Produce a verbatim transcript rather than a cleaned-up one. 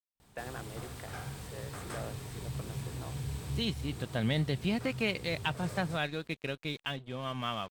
Capitán América, no sé si lo, si lo conoces, ¿no? Sí, sí, totalmente. Fíjate que eh, ha pasado algo que creo que ah, yo amaba.